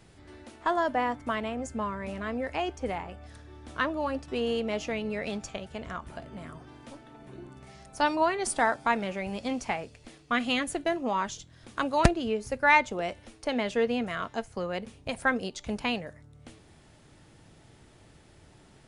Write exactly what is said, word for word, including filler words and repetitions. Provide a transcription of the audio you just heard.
Hello Beth, my name is Mari and I'm your aide today. I'm going to be measuring your intake and output now. So I'm going to start by measuring the intake. My hands have been washed. I'm going to use the Graduate to measure the amount of fluid from each container.